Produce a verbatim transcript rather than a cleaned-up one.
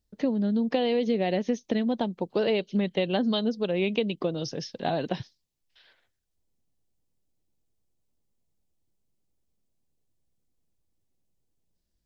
Que uno nunca debe llegar a ese extremo tampoco de meter las manos por alguien que ni conoces, la verdad.